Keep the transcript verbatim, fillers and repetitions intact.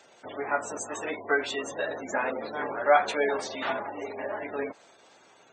We have some specific brochures that are designed for our actuarial students, people